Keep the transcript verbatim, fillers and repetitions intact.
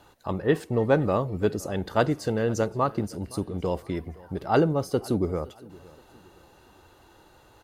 Am elften November wird es einen traditionellen Sankt Martins-Umzug im Dorf geben, mit allem, was dazugehört.